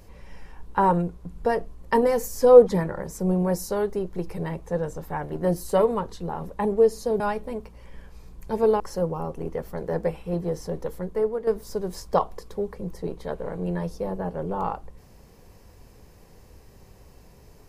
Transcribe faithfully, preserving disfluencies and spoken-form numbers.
Um, but and they're so generous. I mean, we're so deeply connected as a family. There's so much love, and we're so. I think of a lot so wildly different. Their behavior's so different. They would have sort of stopped talking to each other. I mean, I hear that a lot.